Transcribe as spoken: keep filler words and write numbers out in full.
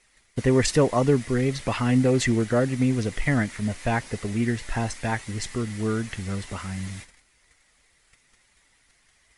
But there were still other braves behind those who regarded me was apparent from the fact that the leaders passed back whispered word to those behind them.